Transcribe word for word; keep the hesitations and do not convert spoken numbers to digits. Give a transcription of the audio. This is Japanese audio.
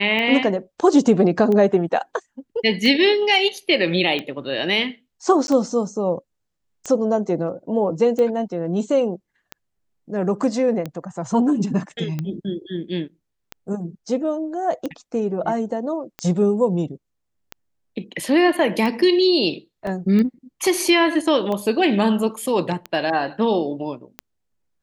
なんかね、ポジティブに考えてみた。で自分が生きてる未来ってことだよね。そうそうそうそう。その、なんていうの、もう全然なんていうの、にせんろくじゅうねんとかさ、そんなんじゃなくて、うんうんうんうんうん、自分が生きている間の自分を見る。えそれはさ、逆に、うん。めっちゃ幸せそう、もうすごい満足そうだったら、どう思うの？